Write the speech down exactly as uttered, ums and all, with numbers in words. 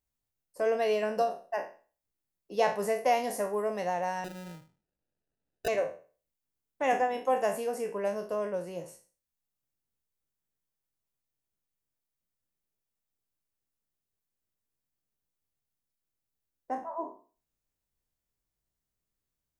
Solo me dieron dos. Y ya, pues este año seguro me darán. Pero, pero ¿qué me importa? Sigo circulando todos los días. Tampoco.